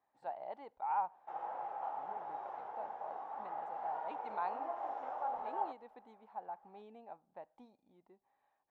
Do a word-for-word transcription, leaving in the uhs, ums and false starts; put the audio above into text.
så er det bare, efter en bold. Men altså, der er rigtig mange penge i det, fordi vi har lagt mening og værdi i det.